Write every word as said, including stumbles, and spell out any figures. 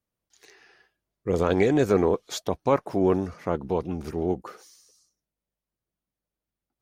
Roedd angen iddyn nhw stopo'r cŵn rhag bod yn ddrwg.